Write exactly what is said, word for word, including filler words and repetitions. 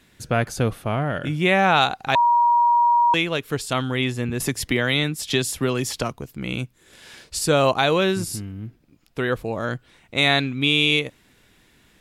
It's back so far. Yeah. I like for some reason, this experience just really stuck with me. So I was mm-hmm. three or four, and me